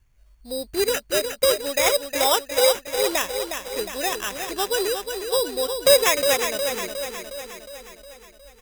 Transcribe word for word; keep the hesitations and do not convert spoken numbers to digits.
ମୁଭିରେ ଏତେ ଗୁଡ଼ାଏ plot twist ଥିଲା, ସେଗୁଡ଼ା ଆସିବ ବୋଲି ମୁଁ ମୋଟେ ଜାଣିପାରିନଥିଲି।